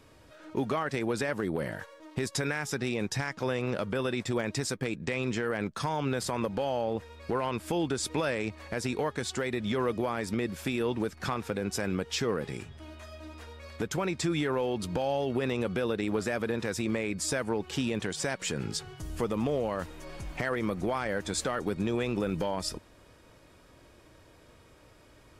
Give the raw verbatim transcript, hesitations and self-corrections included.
Ugarte was everywhere. His tenacity in tackling, ability to anticipate danger, and calmness on the ball were on full display as he orchestrated Uruguay's midfield with confidence and maturity. The twenty-two-year-old's ball-winning ability was evident as he made several key interceptions. For the Moor, Harry Maguire to start with New England boss